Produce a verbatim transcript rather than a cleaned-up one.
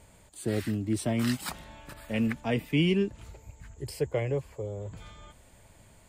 certain design, and I feel it's a kind of uh,